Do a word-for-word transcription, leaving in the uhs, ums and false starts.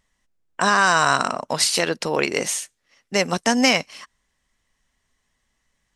ああ、おっしゃる通りです。で、またね、